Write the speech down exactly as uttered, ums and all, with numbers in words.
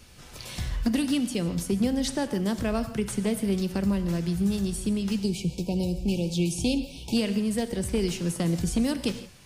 К другим темам. Соединенные Штаты на правах председателя неформального объединения семи ведущих экономик мира джи семь и организатора следующего саммита «семерки»